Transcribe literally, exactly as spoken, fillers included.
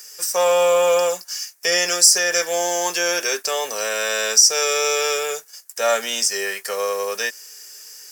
fort, et nous célébrons Dieu de tendresse, ta miséricorde.